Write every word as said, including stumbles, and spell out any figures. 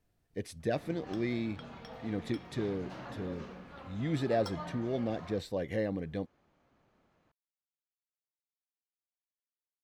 It's definitely, you know, to to to use it as a tool, not just like, hey, I'm going to dump